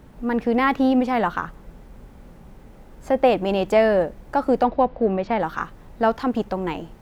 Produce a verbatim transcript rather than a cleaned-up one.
มันคือหน้าที่ไม่ใช่เหรอคะสเตทแมเนเจอร์ก็คือต้องควบคุมไม่ใช่เหรอคะแล้วทำผิดตรงไหน